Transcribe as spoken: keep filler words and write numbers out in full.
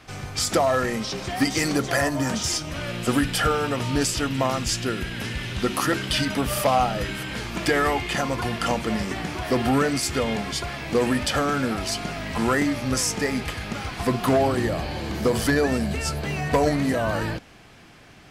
Starring The Independents, The Return of Mister Monster, The Crypt Keeper five, Darrow Chemical Company, The Brimstones, The Returners, Grave Mistake, Vagoria, The Villains, Boneyard,